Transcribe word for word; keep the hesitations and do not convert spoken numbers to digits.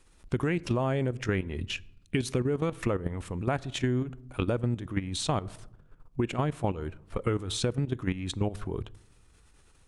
The Great Line of Drainage is the river flowing from latitude eleven degrees south, which I followed for over seven degrees northward.